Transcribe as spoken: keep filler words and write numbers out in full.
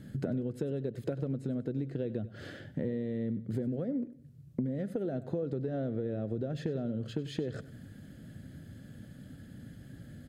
אני רוצה רגע, תפתח את המצלמה, תדליק רגע. והם רואים מעבר להכל, אתה יודע, והעבודה שלנו, אני חושב ש...